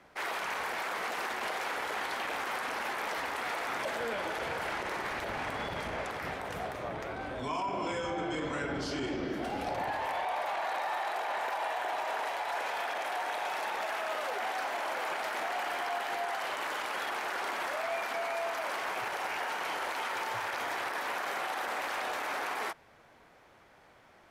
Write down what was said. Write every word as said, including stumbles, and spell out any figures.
Long live the Big Red Machine.